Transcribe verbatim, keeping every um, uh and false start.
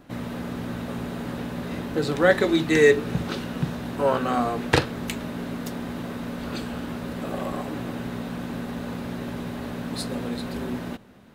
There's a record we did on um, um, what's the name of this dude?